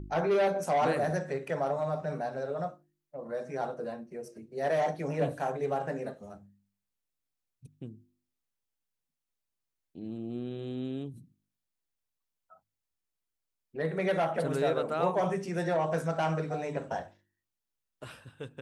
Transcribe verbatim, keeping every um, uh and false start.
अगली बार तो सवाल मैं। ऐसे फेंक के मारूंगा मैं अपने मैनेजर को ना, तो वैसी हालत हो जानी चाहिए उसकी, यार यार क्यों ही रखा, अगली बार से नहीं रखूंगा। हम्म, लेट मी गेस, आप क्या चलो पूछने ये वाले हो? वो बताओ। कौन सी चीज है जो ऑफिस में काम बिल्कुल नहीं करता है?